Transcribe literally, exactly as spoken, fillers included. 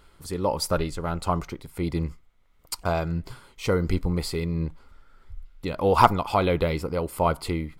obviously a lot of studies around time-restricted feeding um, showing people missing, you know, or having like high-low days, like the old five two